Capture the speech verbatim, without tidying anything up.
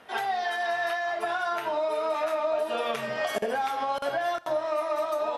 Ram Ram